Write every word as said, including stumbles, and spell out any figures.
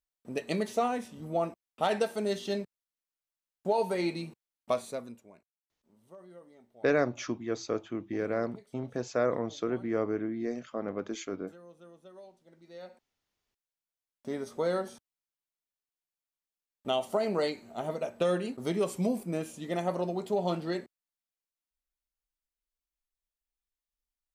The image size, you want high definition, twelve eighty by seven twenty. برم چوب یا ساتور بیارم. این پسر عنصر بی‌آبرویی این خانواده شده. See the squares? Now frame rate, I have it at thirty. Video smoothness, you're gonna have it all the way to one hundred.